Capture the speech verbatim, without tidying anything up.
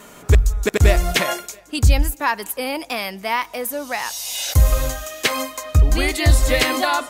Backpack. He jams his privates in, and that is a wrap. We just jammed our